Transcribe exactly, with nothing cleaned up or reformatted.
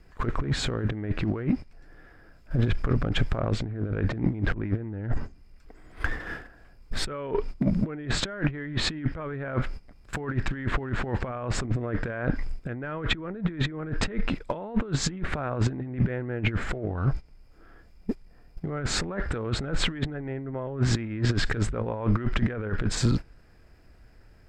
quickly. Sorry to make you wait. I just put a bunch of files in here that I didn't mean to leave in there. So when you start here, you see you probably have forty-three, forty-four files, something like that. And now what you want to do is you want to take all those Z files in Indie Band Manager four. You want to select those, and that's the reason I named them all with Z's, is because they'll all group together if it's